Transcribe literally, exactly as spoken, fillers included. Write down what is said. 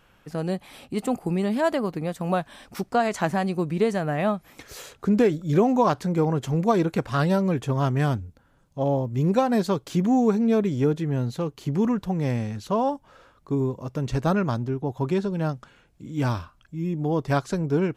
그래서는 이제 좀 고민을 해야 되거든요. 정말 국가의 자산이고 미래잖아요. 근데 이런 거 같은 경우는 정부가 이렇게 방향을 정하면 어, 민간에서 기부 행렬이 이어지면서 기부를 통해서 그 어떤 재단을 만들고 거기에서 그냥 야, 이 뭐 대학생들